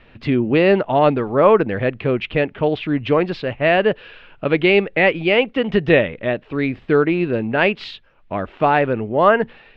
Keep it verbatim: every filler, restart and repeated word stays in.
to win on the road, and their head coach Kent Kolsrud joins us ahead of a game at Yankton today at three thirty. The Knights are five and one.